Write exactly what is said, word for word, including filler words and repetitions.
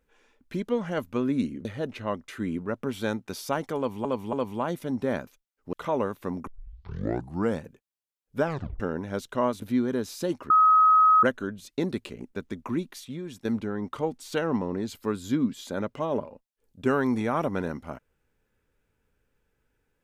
People have believed the hedgehog tree represent the cycle of love, of life and death, with color from blood red. That in turn has caused to view it as sacred. Records indicate that the Greeks used them during cult ceremonies for Zeus and Apollo. During the Ottoman Empire,